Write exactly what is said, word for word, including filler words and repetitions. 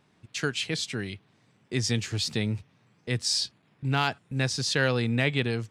church history is interesting. It's not necessarily negative,